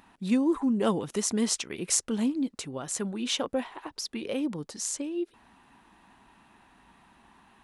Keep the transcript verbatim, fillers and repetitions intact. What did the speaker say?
You who know of this mystery, explain it to us, and we shall perhaps be able to save you.